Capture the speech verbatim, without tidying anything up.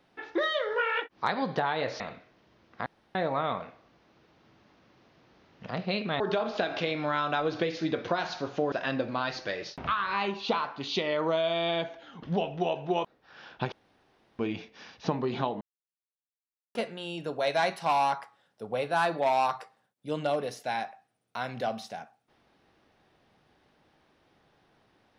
I will die a Sam. I die alone. I hate my- Before dubstep came around, I was basically depressed for four at the end of MySpace. I shot the sheriff. Whoop, whoop, whoop. I can't, somebody, somebody help me. Look at me, the way that I talk, the way that I walk, you'll notice that I'm dubstep.